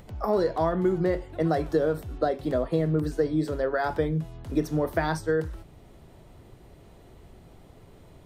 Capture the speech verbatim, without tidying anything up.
all the arm movement and like the like you know hand movements they use when they're rapping. It gets more faster.